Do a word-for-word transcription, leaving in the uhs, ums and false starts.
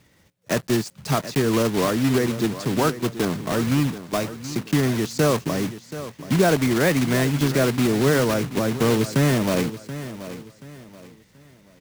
at this top tier level? Are you ready to, to work with them? Are you like securing yourself? Like, you gotta be ready, man. You just gotta be aware, like like bro was saying, like